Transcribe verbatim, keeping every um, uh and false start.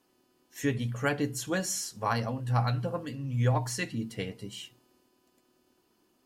Für die Credit Suisse war er unter anderem in New York City tätig.